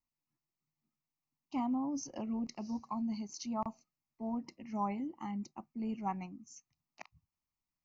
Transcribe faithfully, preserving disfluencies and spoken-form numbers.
Camus wrote a book on the history of Port Royal and a play, Runnings.